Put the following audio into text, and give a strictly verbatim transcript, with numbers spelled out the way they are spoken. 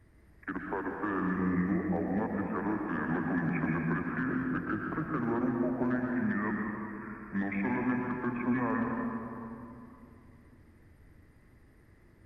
Cualquier parte del mundo, aún a pesar de tener la condición de presidente, es preservar un poco la intimidad, no solamente personal,